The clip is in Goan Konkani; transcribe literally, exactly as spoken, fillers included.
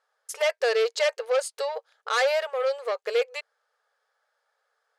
असले तरेचेत वस्तू आयेर म्हणून व्हंकलेक दितात.